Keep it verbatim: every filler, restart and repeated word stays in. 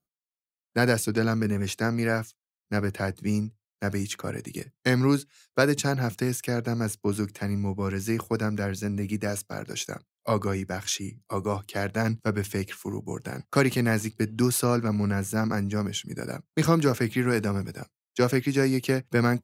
نه دست و دلم به نوشتن میرفت، نه به تدوین، نه به هیچ کار دیگه. امروز بعد چند هفته حس کردم از بزرگترین مبارزه خودم در زندگی دست برداشتم. آگاهی بخشی، آگاه کردن و به فکر فرو بردن. کاری که نزدیک به دو سال و منظم انجامش میدادم. میخوام جافکری رو ادامه بدم. جافکری جاییه که به من